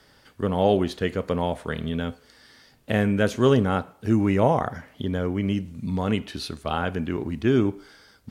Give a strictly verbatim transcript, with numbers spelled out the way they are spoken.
We're going to always take up an offering, you know. And that's really not who we are. You know, we need money to survive and do what we do.